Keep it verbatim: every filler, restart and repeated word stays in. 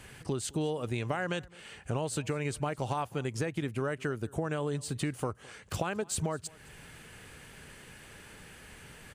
School of the Environment. And also joining us, Michael Hoffman, Executive Director of the Cornell Institute for Climate Smart